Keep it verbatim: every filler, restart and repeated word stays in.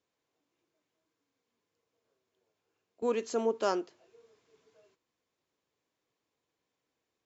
курица мутант